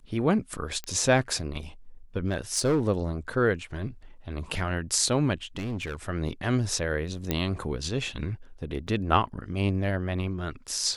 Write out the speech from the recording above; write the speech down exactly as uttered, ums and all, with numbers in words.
He went first to Saxony, but met so little encouragement and encountered so much danger from the emissaries of the Inquisition that he did not remain there many months.